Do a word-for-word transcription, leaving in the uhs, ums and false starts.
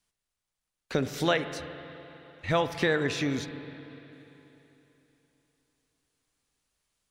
conflate healthcare issues